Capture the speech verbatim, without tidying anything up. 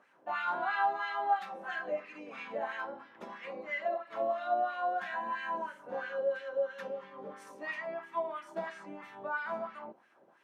Uau, uau, uau, uau, alegria. Em meu uau, uau, uau, sem força se falta.